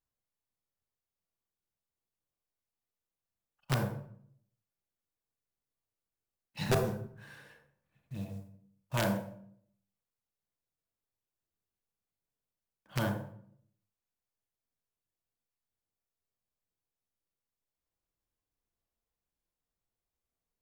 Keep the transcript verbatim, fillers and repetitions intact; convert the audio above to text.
はい。えーはい。はい。